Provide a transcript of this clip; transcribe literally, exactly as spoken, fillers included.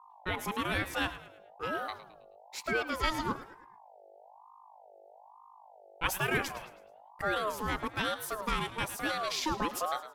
Развивается. Что это за звук? Осторожно! Клинсла пытается ударить нас своими щупальцами.